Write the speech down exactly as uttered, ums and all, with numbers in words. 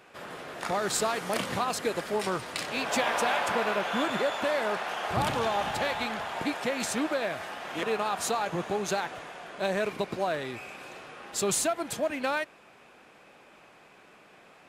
Far side, Mike Koska, the former Ajax Axeman, and a good hit there. Komarov tagging P K Subban. Get in offside with Bozak ahead of the play. So seven twenty-nine.